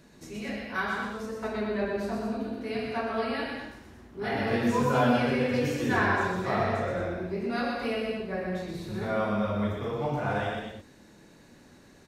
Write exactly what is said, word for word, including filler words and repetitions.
Acho que você sabe a melhor Deus há muito tempo, tamanha né, necessidade, né? Não é o tempo que garante isso, né? Não, não, muito pelo contrário.